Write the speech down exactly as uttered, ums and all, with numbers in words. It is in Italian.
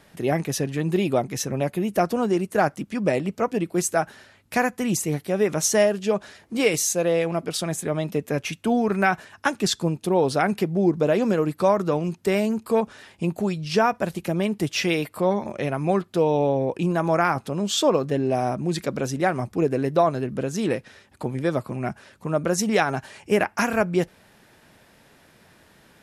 Anche Sergio Endrigo, anche se non è accreditato, uno dei ritratti più belli proprio di questa caratteristica che aveva Sergio di essere una persona estremamente taciturna, anche scontrosa, anche burbera. Io me lo ricordo a un Tenco in cui già praticamente cieco era molto innamorato non solo della musica brasiliana ma pure delle donne del Brasile, conviveva con una, con una brasiliana, era arrabbiato.